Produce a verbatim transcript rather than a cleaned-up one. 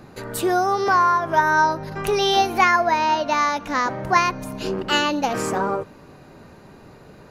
Tomorrow clears away the cobwebs and the salt.